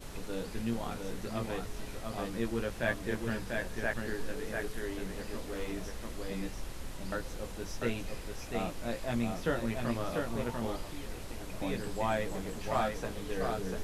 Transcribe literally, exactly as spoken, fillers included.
the, the nuances of it. Um, it would affect it different would affect sectors of industry in different ways, different ways, parts of the state. Of the state. Uh, I, I mean, uh, certainly I from mean, a certainly from a theater, why, why, why,